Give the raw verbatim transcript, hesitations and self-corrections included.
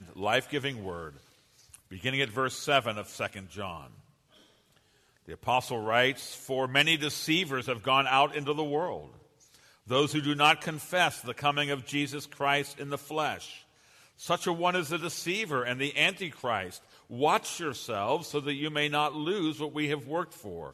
life-giving word, beginning at verse seven of Second John. The apostle writes, "For many deceivers have gone out into the world, those who do not confess the coming of Jesus Christ in the flesh. Such a one is a deceiver and the Antichrist. Watch yourselves so that you may not lose what we have worked for,